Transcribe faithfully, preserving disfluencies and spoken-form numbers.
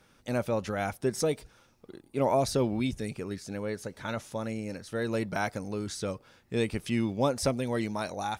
N F L draft. It's like, you know, also we think, at least anyway, it's like kind of funny and it's very laid back and loose. So like if you want something where you might laugh